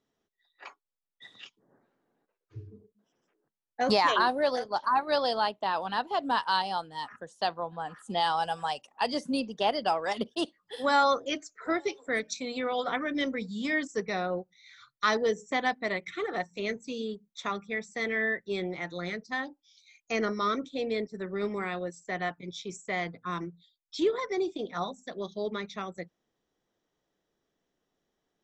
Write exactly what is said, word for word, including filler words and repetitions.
Okay. Yeah, I really, I really like that one. I've had my eye on that for several months now, and I'm like, I just need to get it already. Well, it's perfect for a two-year-old. I remember years ago, I was set up at a kind of a fancy childcare center in Atlanta, and a mom came into the room where I was set up, and she said, um, do you have anything else that will hold my child's attention?